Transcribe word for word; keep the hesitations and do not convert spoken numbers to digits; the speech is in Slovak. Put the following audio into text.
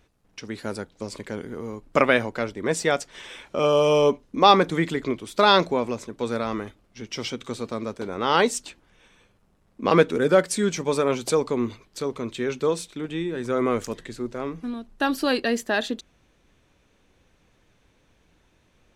čo vychádza vlastne prvého každý mesiac. Máme tu vykliknutú stránku a vlastne pozeráme, že čo všetko sa tam dá teda nájsť. Máme tu redakciu, čo pozerám, že celkom, celkom tiež dosť ľudí, aj zaujímavé fotky sú tam. No, tam sú aj, aj staršie.